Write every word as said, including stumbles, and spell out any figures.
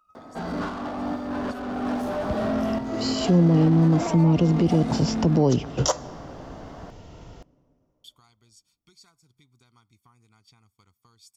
Все, моя мама сама разберется с тобой.